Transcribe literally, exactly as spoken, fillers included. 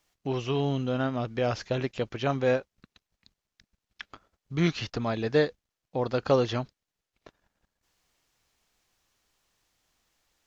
Uzun dönem bir askerlik yapacağım ve büyük ihtimalle de orada kalacağım.